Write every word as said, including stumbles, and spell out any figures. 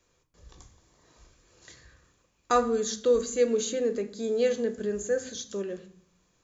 А вы что, все мужчины такие нежные принцессы, что ли?